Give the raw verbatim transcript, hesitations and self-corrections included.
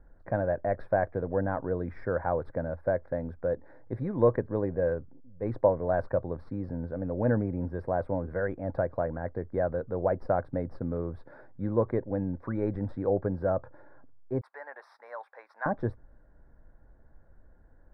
kind of that X factor that we're not really sure how it's going to affect things. But if you look at really the baseball over the last couple of seasons, I mean, the winter meetings, this last one was very anticlimactic. Yeah, the, the White Sox made some moves. You look at when free agency opens up, it's been at a snail's pace, not just